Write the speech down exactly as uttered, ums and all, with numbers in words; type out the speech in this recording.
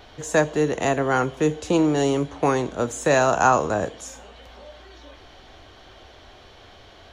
accepted at around fifteen million point of sale outlets.